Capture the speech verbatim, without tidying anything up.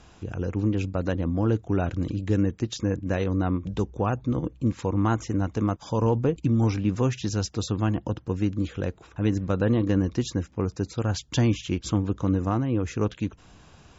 ale również badania molekularne i genetyczne dają nam dokładną informację na temat choroby i możliwości zastosowania odpowiednich leków. A więc badania genetyczne w Polsce coraz częściej są wykonywane i ośrodki